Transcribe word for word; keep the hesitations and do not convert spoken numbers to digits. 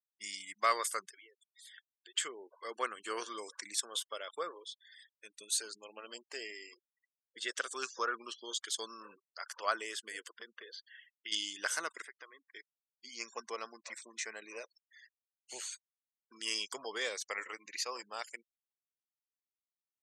y va bastante bien. De hecho, bueno, yo lo utilizo más para juegos, entonces normalmente ya trato de jugar algunos juegos que son actuales, medio potentes, y la jala perfectamente. Y en cuanto a la multifuncionalidad, uf, ni como veas, para el renderizado de imagen,